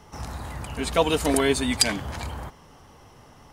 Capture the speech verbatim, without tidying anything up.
There's a couple different ways that you can